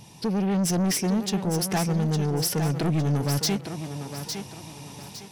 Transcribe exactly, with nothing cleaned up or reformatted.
Да вървим за мислене, че го оставяме на милостта на други минувачи,